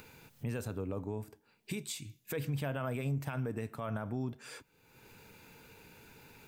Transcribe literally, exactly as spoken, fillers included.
میرزا اسدالله گفت هیچی، فکر میکردم اگه این تن بدهکار نبود